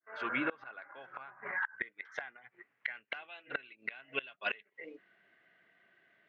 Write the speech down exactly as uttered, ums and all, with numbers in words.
subidos a la cofa de mesana, cantaban relingando el aparejo.